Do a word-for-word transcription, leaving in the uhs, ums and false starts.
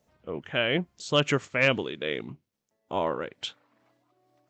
Okay. Select your family name. All right.